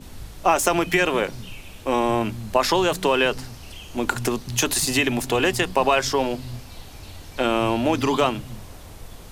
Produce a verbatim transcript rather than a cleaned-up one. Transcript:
А, самый первый. Э, пошел я в туалет. Мы как-то вот что-то сидели мы в туалете по-большому. Э, мой друган